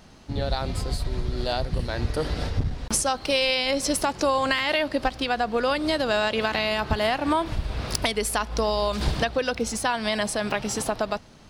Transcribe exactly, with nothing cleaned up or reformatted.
Ignoranza sull'argomento. So che c'è stato un aereo che partiva da Bologna e doveva arrivare a Palermo ed è stato, da quello che si sa almeno, sembra che sia stato abbattuto.